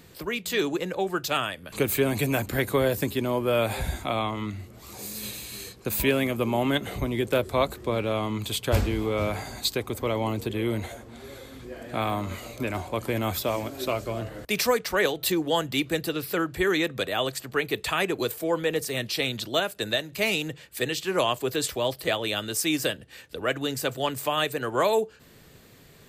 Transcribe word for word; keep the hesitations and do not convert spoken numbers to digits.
three two in overtime. Good feeling getting that breakaway. I think you know the um, the feeling of the moment when you get that puck, but um, just tried to uh, stick with what I wanted to do, and Um, you know, luckily enough, saw it, saw it going. Detroit trailed two one deep into the third period, but Alex DeBrincat tied it with four minutes and change left, and then Kane finished it off with his twelfth tally on the season. The Red Wings have won five in a row.